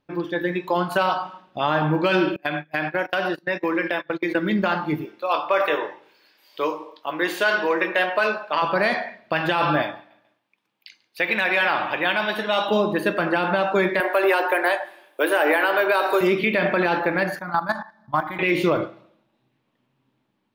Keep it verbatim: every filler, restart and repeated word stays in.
पूछ लेते हैं कि कौन सा आ, मुगल एम्परर था जिसने गोल्डन टेम्पल की जमीन दान की थी, तो अकबर थे वो। तो अमृतसर गोल्डन टेम्पल कहाँ पर है? पंजाब में है। सेकंड हरियाणा, हरियाणा में सिर्फ आपको जैसे पंजाब में आपको एक टेम्पल याद करना है, वैसे हरियाणा में भी आपको एक ही टेम्पल याद करना है जिसका नाम है मार्कंडेश्वर।